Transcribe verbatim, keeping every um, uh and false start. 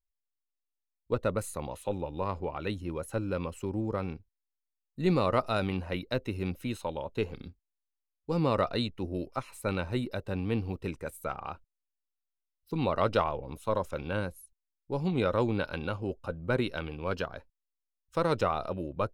وتبسم صلى الله عليه وسلم سرورا لما رأى من هيئتهم في صلاتهم، وما رأيته أحسن هيئة منه تلك الساعة. ثم رجع وانصرف الناس وهم يرون أنه قد برئ من وجعه، فرجع أبو بكر